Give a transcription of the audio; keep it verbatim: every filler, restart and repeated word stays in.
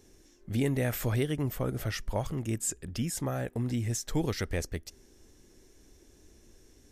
Wie in der vorherigen Folge versprochen, geht es diesmal um die historische Perspektive.